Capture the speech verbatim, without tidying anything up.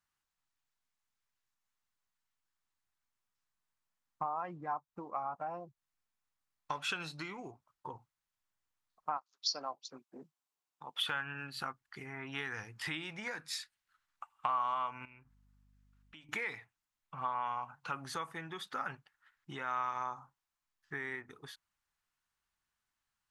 हाँ, याद तो आ रहा है। ऑप्शंस दूं आपको? हाँ, ऑप्शन ऑप्शन पे ऑप्शंस आपके ये रहे, थ्री इडियट्स, पीके, हाँ थग्स ऑफ हिंदुस्तान, या फिर उस